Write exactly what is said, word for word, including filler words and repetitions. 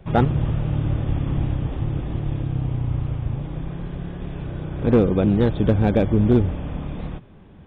Kan? Aduh, bannya sudah agak gundul.